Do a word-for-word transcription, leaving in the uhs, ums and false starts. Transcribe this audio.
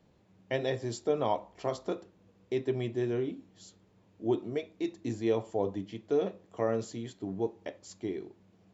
and as it turn out trusted intermediaries would make it easier for digital currencies to work at scale